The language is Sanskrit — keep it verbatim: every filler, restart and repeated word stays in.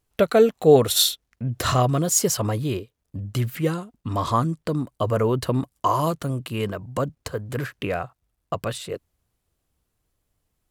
टकल्कोर्स् धावनस्य समये दिव्या महान्तम् अवरोधम् आतङ्केन बद्धदृष्ट्या अपश्यत्।